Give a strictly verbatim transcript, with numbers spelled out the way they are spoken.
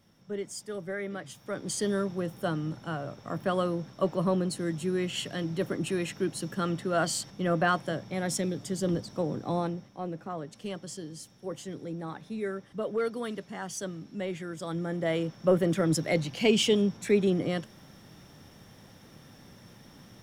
but it's still very much front and center with um, uh, our fellow Oklahomans who are Jewish, and different Jewish groups have come to us, you know, about the anti-Semitism that's going on on the college campuses. Fortunately not here, but we're going to pass some measures on Monday, both in terms of education, treating anti